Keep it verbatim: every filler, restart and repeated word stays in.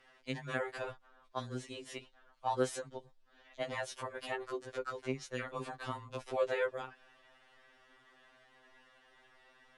In America, all is easy, all is simple, and as for mechanical difficulties, they are overcome before they arrive.